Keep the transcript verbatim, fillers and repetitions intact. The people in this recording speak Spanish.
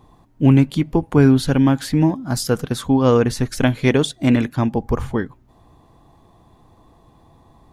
Un equipo puede usar máximo hasta tres jugadores extranjeros en el campo por juego.